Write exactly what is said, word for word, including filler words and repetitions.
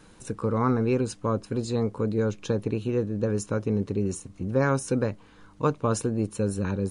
Koronavirus potvrđen kod još četiri hiljade devetsto trideset dve osobe od posledica zaraze